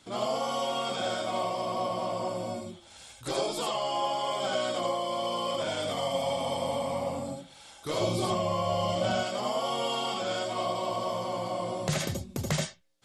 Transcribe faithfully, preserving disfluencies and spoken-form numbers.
On and on, goes on and on and on, goes on and on and on.